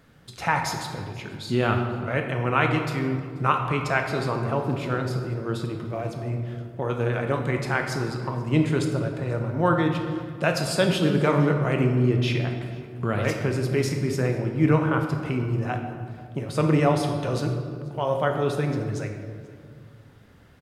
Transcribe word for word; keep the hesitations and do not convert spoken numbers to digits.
tax expenditures. Yeah. Right? And when I get to not pay taxes on the health insurance that the university provides me, or the, I don't pay taxes on the interest that I pay on my mortgage, that's essentially the government writing me a check. Right. Because right? it's basically saying, well, you don't have to pay me that. You know, somebody else who doesn't qualify for those things and is like